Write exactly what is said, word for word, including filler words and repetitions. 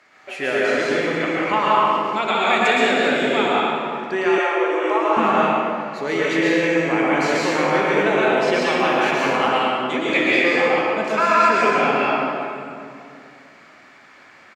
需要好，那赶快整理很明白了。对呀，我有办法了。所以是晚上媳妇还没回来，先把饭吃完了，你不给吃了，那他是什么？